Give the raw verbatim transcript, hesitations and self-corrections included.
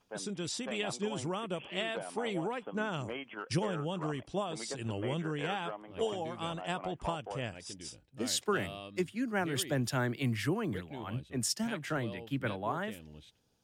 Listen to C B S News Roundup ad-free right now. Join Wondery Plus in the Wondery app or on Apple Podcasts. This spring, um, if you'd rather Gary, spend time enjoying your lawn instead of trying to keep it alive,